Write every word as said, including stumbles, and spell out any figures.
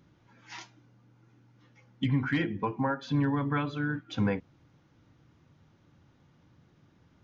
You can create bookmarks in your web browser to make